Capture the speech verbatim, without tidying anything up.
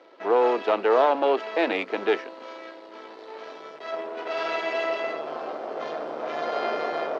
roads under almost any conditions.